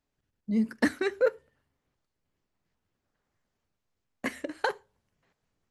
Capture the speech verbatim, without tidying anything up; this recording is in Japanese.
ね、